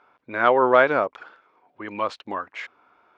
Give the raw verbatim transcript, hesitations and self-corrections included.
Now we're right up. We must march.